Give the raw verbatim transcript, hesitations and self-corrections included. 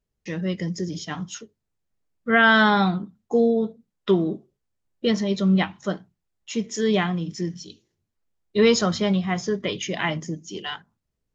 学会跟自己相处，让孤独变成一种养分，去滋养你自己。因为首先你还是得去爱自己啦。